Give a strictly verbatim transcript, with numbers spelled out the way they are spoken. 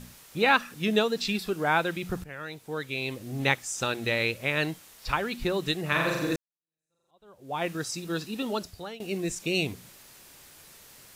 Yeah, you know the Chiefs would rather be preparing for a game next Sunday, and Tyreek Hill didn't have as good as other wide receivers even once playing in this game.